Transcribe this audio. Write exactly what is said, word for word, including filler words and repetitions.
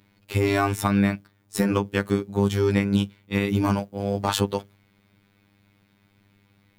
慶安さんねん、せんろっぴゃくごじゅうねんに、えー、今の場所と